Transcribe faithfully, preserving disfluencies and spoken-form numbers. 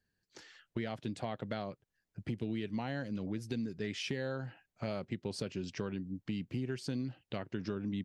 We often talk about the people we admire and the wisdom that they share. Uh, people such as Jordan B. Peterson, Doctor Jordan B.